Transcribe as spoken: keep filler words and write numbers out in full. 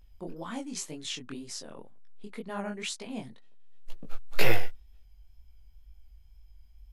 But why these things should be so, he could not understand.